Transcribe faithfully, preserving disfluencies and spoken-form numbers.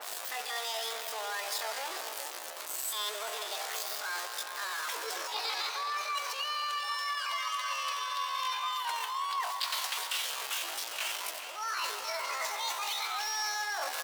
for donating for children, and we're going to get money from um,